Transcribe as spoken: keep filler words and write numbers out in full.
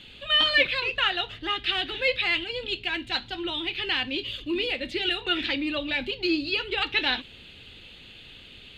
มากเลยค่ะตายแล้วราคาก็ไม่แพงแล้วยังมีการจัดจำลองให้ขนาดนี้อุ้ยไม่อยากจะเชื่อเลยว่าเมืองไทยมีโรงแรมที่ดีเยี่ยมยอดขนาด